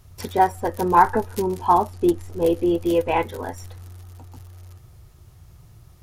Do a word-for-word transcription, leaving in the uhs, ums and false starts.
suggests that the Mark of whom Paul speaks may be the evangelist.